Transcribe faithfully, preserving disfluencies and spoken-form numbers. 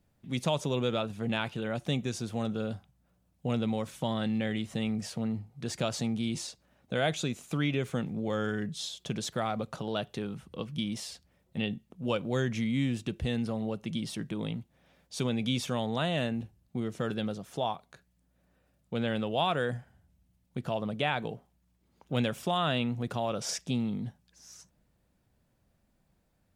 We talked a little bit about the vernacular. I think this is one of the one of the more fun, nerdy things when discussing geese. There are actually three different words to describe a collective of geese, and it, what word you use depends on what the geese are doing. So when the geese are on land, we refer to them as a flock. When they're in the water, we call them a gaggle. When they're flying, we call it a skein.